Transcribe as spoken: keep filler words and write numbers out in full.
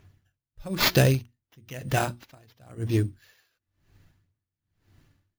post day to get that five-star review.